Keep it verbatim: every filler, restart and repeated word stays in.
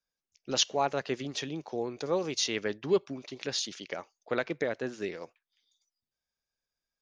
La squadra che vince l'incontro riceve due punti in classifica, quella che perde zero.